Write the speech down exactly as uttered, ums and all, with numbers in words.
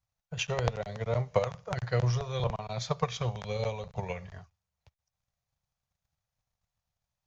Això era en gran part a causa de l'amenaça percebuda a la colònia.